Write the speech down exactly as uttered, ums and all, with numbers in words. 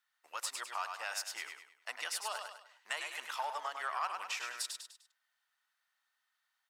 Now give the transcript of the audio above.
What's in Your Podcast Queue? And guess what? Now you can call them on your auto insurance